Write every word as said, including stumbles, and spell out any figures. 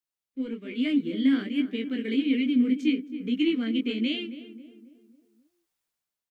ஒரு வழியா எல்லா அரியர் பேப்பர்களையும் எழுதி முடிச்சு டிகிரி வாங்கிட்டேனே.